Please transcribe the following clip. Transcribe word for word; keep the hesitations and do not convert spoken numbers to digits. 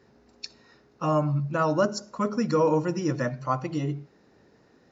Um, now let's quickly go over the event propagate